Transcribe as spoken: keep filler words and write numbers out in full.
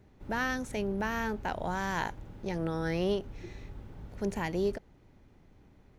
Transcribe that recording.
บ้างเซ็งบ้างแต่ว่าอย่างน้อยคุณสาลี่ก็